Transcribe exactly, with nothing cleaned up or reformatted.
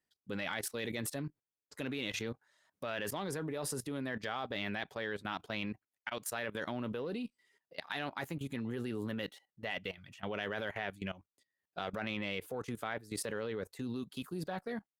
when they isolate against him, it's going to be an issue. But as long as everybody else is doing their job and that player is not playing outside of their own ability, I don't. I think you can really limit that damage. Now, would I rather have, you know, uh, running a four two five, as you said earlier, with two Luke Kuechlys back there?